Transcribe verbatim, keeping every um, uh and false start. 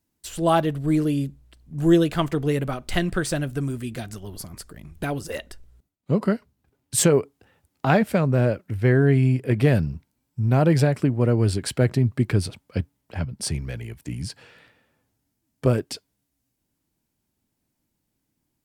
slotted really, really comfortably at about ten percent of the movie Godzilla was on screen. That was it. Okay. So I found that very, again, not exactly what I was expecting because I haven't seen many of these, but